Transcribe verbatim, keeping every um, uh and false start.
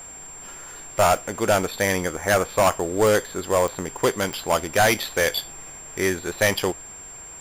but a good understanding of how the cycle works, as well as some equipment like a gauge set, is essential.